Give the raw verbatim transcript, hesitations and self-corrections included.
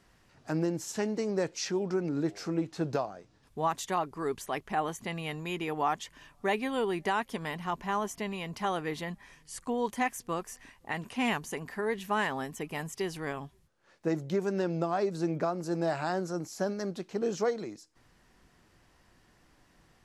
and then sending their children literally to die. Watchdog groups like Palestinian Media Watch regularly document how Palestinian television, school textbooks, and camps encourage violence against Israel. They've given them knives and guns in their hands and sent them to kill Israelis.